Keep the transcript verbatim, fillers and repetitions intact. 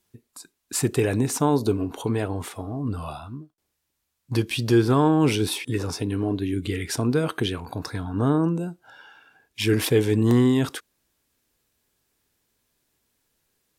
C'était la naissance de mon premier enfant, Noam. Depuis deux ans, je suis les enseignements de Yogi Alexander que j'ai rencontré en Inde. Je le fais venir